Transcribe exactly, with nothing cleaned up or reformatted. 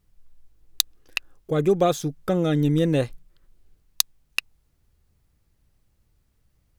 Kwajoba sukanga nyemiene.